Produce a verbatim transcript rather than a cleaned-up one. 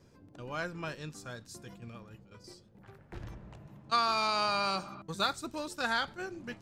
Now, why is my inside sticking out like this? Uh, was that supposed to happen? Because